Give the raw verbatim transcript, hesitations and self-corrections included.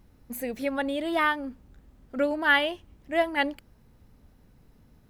หนังสือพิมพ์วันนี้หรือยังรู้ไหมเรื่องนั้น